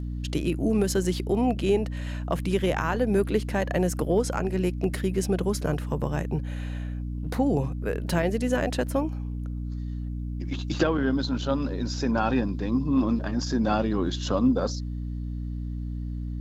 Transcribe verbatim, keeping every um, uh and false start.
Die E U müsse sich umgehend auf die reale Möglichkeit eines groß angelegten Krieges mit Russland vorbereiten. Puh, teilen Sie diese Einschätzung? Ich, ich glaube, wir müssen schon in Szenarien denken und ein Szenario ist schon, dass